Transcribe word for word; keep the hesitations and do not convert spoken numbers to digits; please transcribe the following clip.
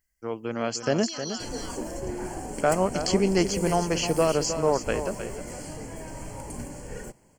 olduğu üniversitenin. Ben o iki bin ile iki bin on beş yılı arasında oradaydım.